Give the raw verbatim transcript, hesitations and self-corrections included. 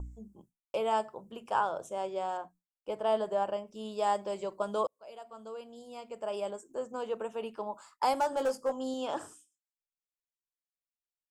era complicado, o sea, ya que traer los de Barranquilla, entonces yo cuando, era cuando venía que traía los, entonces no, yo preferí como, además me los comía.